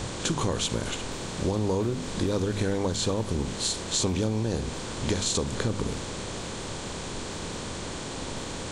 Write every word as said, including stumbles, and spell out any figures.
Two cars smashed, one loaded, the other carrying myself and some young men, guests of the company.